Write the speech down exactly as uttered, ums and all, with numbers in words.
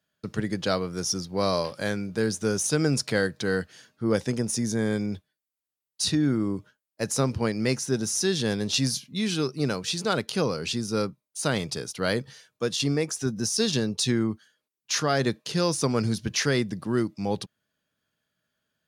a pretty good job of this as well. And there's the Simmons character who I think in season two at some point makes the decision, and she's usually, you know, she's not a killer, she's a scientist, right? But she makes the decision to try to kill someone who's betrayed the group multiple